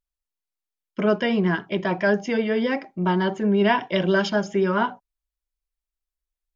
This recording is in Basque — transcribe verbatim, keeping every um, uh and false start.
Proteina eta kaltzio ioiak banatzen dira erlaxazioa